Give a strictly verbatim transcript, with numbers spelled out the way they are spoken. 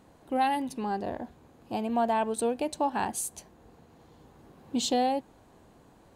grandmother یعنی مادر بزرگ تو هست. میشه